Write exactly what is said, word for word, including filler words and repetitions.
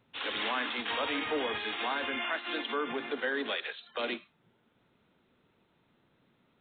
W I G's Buddy Forbes is live in Prestonsburg with the very latest. Buddy.